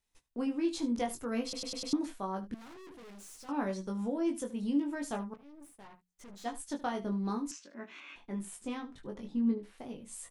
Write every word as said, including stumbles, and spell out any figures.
We reach in desperation fog beyond the stars. The voids of the universe are ransacked to justify the monster and stamped with a human face.